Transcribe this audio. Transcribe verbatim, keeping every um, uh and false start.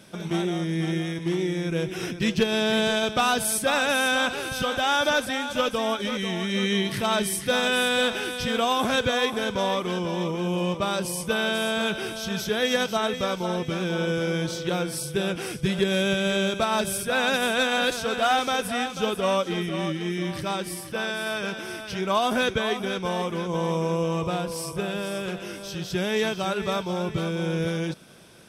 میمیره دیگه بسته شدم از این جدایی خسته کی راه بین ما رو بسته شیشه قلبمو بشکسته دیگه بسته شدم از این جدایی خسته کی راه بین ما رو بسته شیشه قلبمو بشکسته